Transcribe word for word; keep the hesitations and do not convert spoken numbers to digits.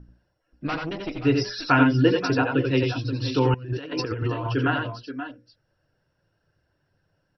Magnetic disk spans limited applications in storing data in large amounts.